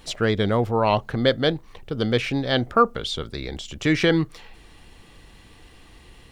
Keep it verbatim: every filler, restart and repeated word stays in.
demonstrate an overall commitment to the mission and purpose of the institution.